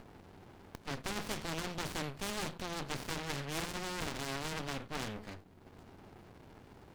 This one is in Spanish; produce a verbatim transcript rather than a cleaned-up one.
El puente con ambos sentidos tuvo que ser desviado alrededor del puente.